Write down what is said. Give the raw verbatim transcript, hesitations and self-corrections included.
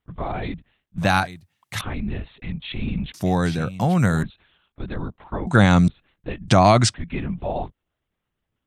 provide that kindness and change for their owners, but there were programs that dogs could get involved